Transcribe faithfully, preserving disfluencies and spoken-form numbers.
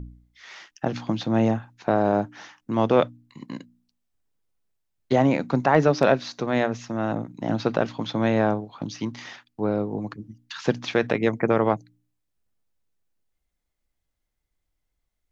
ألف وخمسمية. فالموضوع يعني كنت عايز أوصل ألف وستمية، بس ما يعني وصلت ألف وخمسمية وخمسين و- وما كملتش. خسرت شوية أيام كده ورا بعض.